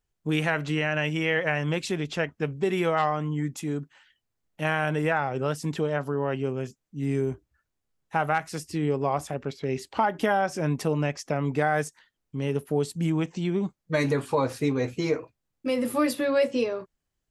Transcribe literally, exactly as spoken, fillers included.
we have Gianna here, and make sure to check the video out on YouTube. And yeah, listen to it everywhere you you have access to your Lost Hyperspace podcast. Until next time, guys, may the Force be with you. May the Force be with you. May the Force be with you.